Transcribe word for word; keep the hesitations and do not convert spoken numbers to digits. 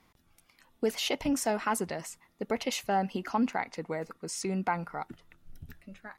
With shipping so hazardous, the British firm he contracted with was soon bankrupt. Contract.